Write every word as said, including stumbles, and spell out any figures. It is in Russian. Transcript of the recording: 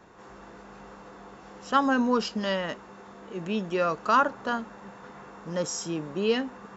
самая мощная видеокарта на себе